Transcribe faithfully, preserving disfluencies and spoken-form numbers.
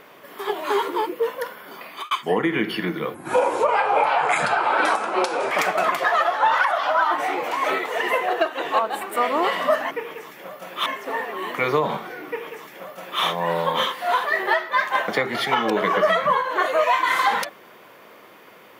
머리를 기르더라고. 아 진짜로? 그래서 어 제가 그 친구 뵙거든요.